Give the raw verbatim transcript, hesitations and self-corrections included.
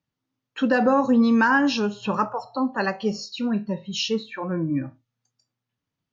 Tout d'abord, une image se rapportant à la question est affichée sur le mur.